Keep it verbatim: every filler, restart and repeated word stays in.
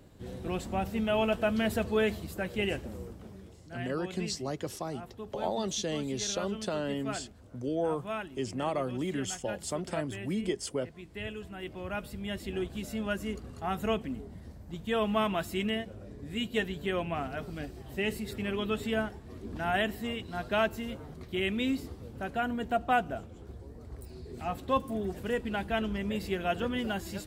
Προσπαθεί με όλα τα μέσα που έχει στα χέρια του. Americans like a fight. All I'm saying is sometimes war is not our leaders' fault. Sometimes we get swept. Επιτέλους να υπογράψει μια συλλογική σύμβαση ανθρώπινη. Δικαίωμά μας είναι, δίκαια δικαίωμα. Έχουμε θέση στην εργοδοσία, να έρθει, να κάτσει και εμείς θα κάνουμε τα πάντα. Αυτό που πρέπει να κάνουμε εμείς οι εργαζόμενοι, να